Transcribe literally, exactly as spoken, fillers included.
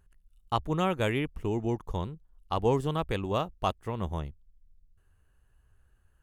আপোনাৰ গাড়ীৰ ফ্লোৰবোৰ্ডখন আৱৰ্জনা পেলোৱা পাত্ৰ নহয়।